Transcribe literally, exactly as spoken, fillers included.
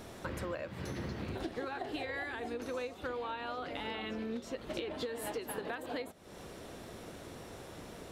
to live. I grew up here, I moved away for a while, and it just, it's the best place.